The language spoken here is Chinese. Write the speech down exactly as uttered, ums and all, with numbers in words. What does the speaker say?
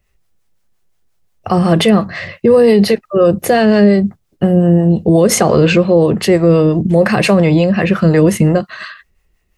啊，这样，因为这个在嗯我小的时候，这个摩卡少女樱还是很流行的。